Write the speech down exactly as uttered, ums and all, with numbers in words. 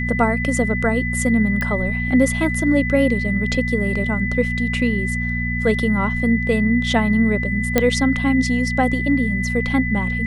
The bark is of a bright cinnamon color and is handsomely braided and reticulated on thrifty trees, flaking off in thin, shining ribbons that are sometimes used by the Indians for tent matting.